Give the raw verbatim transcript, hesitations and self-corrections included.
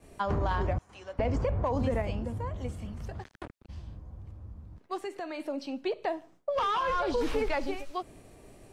Alá. Deve ser Polder ainda. Licença. Vocês também são Team Pita? Lógico que a gente...